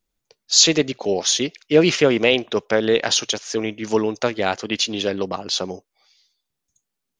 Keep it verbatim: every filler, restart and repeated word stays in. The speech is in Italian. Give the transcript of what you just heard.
Sede di corsi e riferimento per le associazioni di volontariato di Cinisello Balsamo.